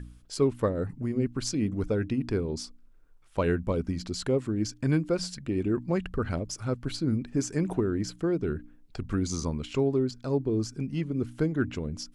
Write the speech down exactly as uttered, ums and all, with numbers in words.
So far, we may proceed with our details. Fired by these discoveries, an investigator might perhaps have pursued his inquiries further, to bruises on the shoulders, elbows, and even the finger joints